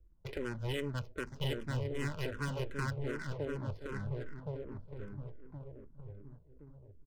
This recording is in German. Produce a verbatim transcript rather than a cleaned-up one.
sehen, das passiert nicht mehr als eine Karte.